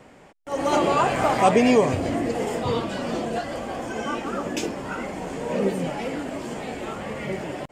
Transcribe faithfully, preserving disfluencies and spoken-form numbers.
अभी नहीं हुआ।